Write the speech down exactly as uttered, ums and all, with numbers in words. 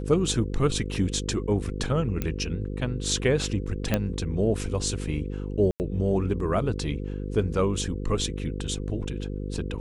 Those who persecute to overturn religion can scarcely pretend to more philosophy or more liberality than those who persecute to support it, said Doctor